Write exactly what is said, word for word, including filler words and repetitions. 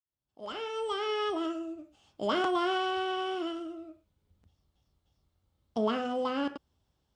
La la la la la la la.